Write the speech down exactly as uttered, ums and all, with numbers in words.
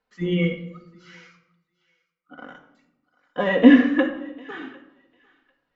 Sì. Eh.